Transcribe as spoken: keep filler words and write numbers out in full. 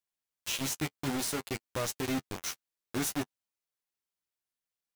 чистых и высоких пастырей душ, выслушав